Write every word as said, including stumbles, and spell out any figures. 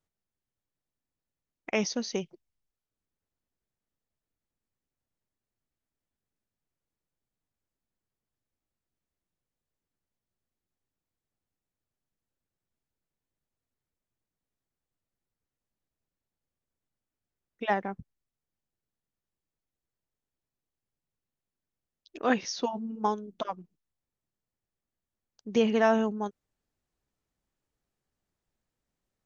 Eso sí. Claro. Uy, es un montón. Diez grados es un montón.